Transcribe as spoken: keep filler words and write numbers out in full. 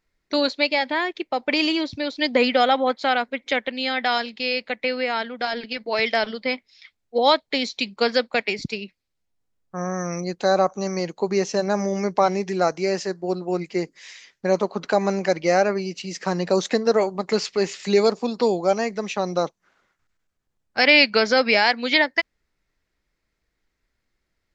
तो उसमें क्या था कि पपड़ी ली, उसमें उसने दही डाला बहुत सारा, फिर चटनियां डाल के, कटे हुए आलू डाल के, बॉइल्ड आलू थे, बहुत टेस्टी, गजब का टेस्टी। हम्म ये तो यार आपने मेरे को भी ऐसे ना मुंह में पानी दिला दिया ऐसे बोल बोल के। मेरा तो खुद का मन कर गया यार अब ये चीज खाने का। उसके अंदर मतलब फ्लेवरफुल तो होगा ना एकदम शानदार। अरे गजब यार, मुझे लगता